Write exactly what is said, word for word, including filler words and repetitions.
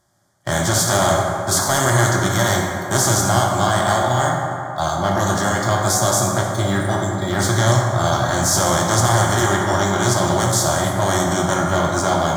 And just a disclaimer here at the beginning, this is not my outline. Uh, my brother Jerry taught this lesson fifteen years, fourteen years ago, uh, and so it does not have video recording, but it is on the website. He probably do a better job with his outline.